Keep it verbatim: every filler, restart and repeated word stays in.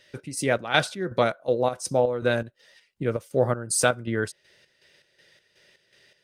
the P C had last year, but a lot smaller than, you know, the four hundred seventy or